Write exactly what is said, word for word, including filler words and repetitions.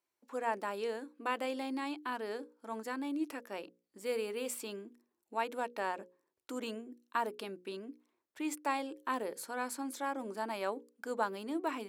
फोरा दायो बादायलायनाय आरो रंजानायनि थाखाय, जेरै रेसिं, वाइटवाटार, टूरिं आरो केम्पिं, फ्रीस्टाइल आरो सरासनस्रा रंजानायाव गोबाङैनो बाहाय